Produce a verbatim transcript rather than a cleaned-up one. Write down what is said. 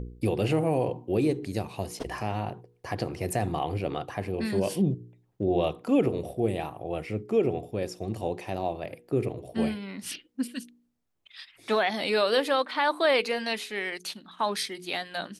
有的时候我也比较好奇他，他整天在忙什么？他就嗯说，嗯，我各种会啊，我是各种会，从头开到尾，各种会。嗯，对，有的时候开会真的是挺耗时间的。